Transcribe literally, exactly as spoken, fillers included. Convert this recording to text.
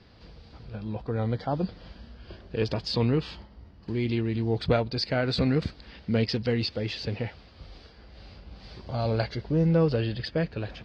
A little look around the cabin. There's that sunroof. Really, really works well with this car, the sunroof. It makes it very spacious in here. All electric windows, as you'd expect, electric